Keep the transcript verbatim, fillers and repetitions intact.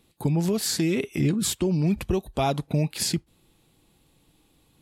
como você, eu estou muito preocupado com o que se